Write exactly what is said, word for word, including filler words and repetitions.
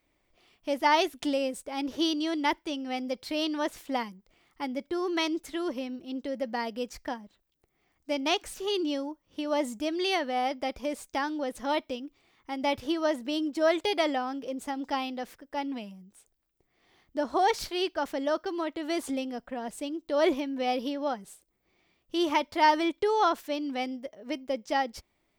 His eyes glazed, and he knew nothing when the train was flagged, and the two men threw him into the baggage car. The next he knew, he was dimly aware that his tongue was hurting and that he was being jolted along in some kind of conveyance. The hoarse shriek of a locomotive whistling a crossing told him where he was. He had travelled too often when th- with the judge